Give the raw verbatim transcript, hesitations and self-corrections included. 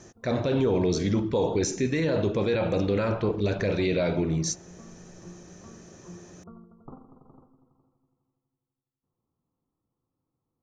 Campagnolo sviluppò quest'idea dopo aver abbandonato la carriera agonistica.